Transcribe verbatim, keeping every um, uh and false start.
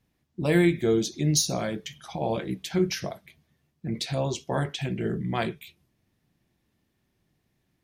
Larry goes inside to call a tow truck and tells bartender Mike